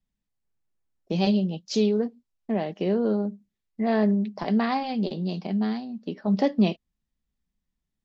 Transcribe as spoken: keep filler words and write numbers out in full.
Chị hay nghe nhạc chill đó, nó là kiểu nó thoải mái, nhẹ nhàng thoải mái. Chị không thích nhạc